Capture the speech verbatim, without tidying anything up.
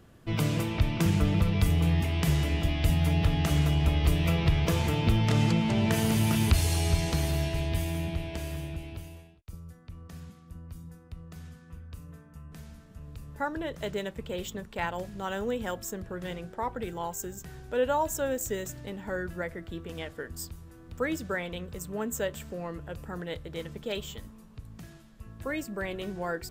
Permanent identification of cattle not only helps in preventing property losses, but it also assists in herd record-keeping efforts. Freeze branding is one such form of permanent identification. Freeze branding works